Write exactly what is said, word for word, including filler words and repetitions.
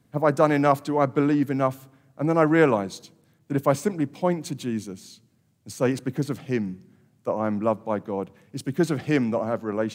Have I done enough? Do I believe enough? And then I realized that if I simply point to Jesus and say it's because of him that I'm loved by God, it's because of him that I have a relationship